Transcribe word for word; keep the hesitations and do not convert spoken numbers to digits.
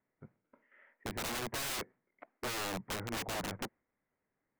Sinceramente, eh, por eso no contraté.